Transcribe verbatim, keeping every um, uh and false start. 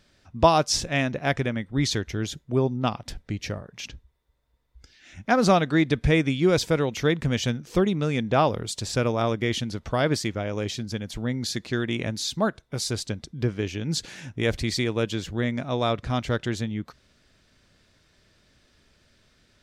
Bots and academic researchers will not be charged. Amazon agreed to pay the U S Federal Trade Commission thirty million dollars to settle allegations of privacy violations in its Ring Security and Smart Assistant divisions. The F T C alleges Ring allowed contractors in Ukraine